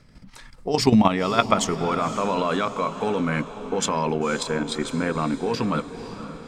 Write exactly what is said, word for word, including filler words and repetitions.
Osuma ja läpäisy voidaan tavallaan jakaa kolmeen osa-alueeseen. Siis meillä on niin kuin osuma